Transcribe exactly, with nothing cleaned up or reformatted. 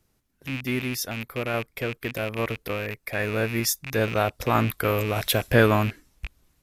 Li diris ankoraŭ kelke da vortoj kaj levis de la planko la ĉapelon.